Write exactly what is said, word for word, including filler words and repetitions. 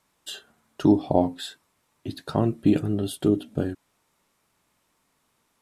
Two hawks, it can't be understood by